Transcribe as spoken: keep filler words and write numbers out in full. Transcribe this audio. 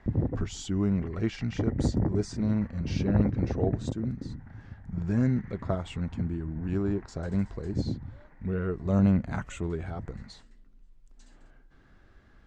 pursuing relationships, listening, and sharing control with students, then the classroom can be a really exciting place where learning actually happens.